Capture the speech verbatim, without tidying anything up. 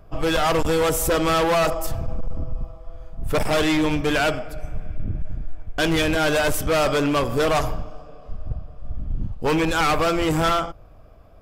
رب الأرض والسماوات، فحري بالعبد أن ينال أسباب المغفرة، ومن أعظمها